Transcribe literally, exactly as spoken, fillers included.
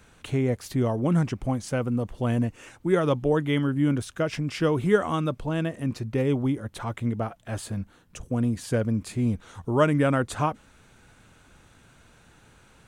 K X T R one hundred point seven The Planet. We are the board game review and discussion show here on The Planet, and today we are talking about Essen twenty seventeen. We're running down our top